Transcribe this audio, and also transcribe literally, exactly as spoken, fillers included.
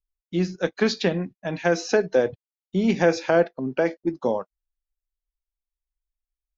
is a Christian and has said that he has had contact with God.